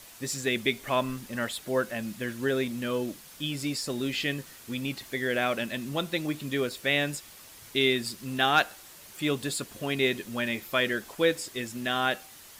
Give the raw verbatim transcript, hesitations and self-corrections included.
This is a big problem in our sport, and there's really no easy solution. We need to figure it out. And, and one thing we can do as fans is not feel disappointed when a fighter quits, is not